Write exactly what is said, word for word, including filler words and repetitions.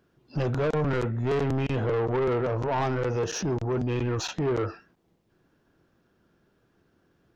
The governor gave me her word of honor that she wouldn't interfere.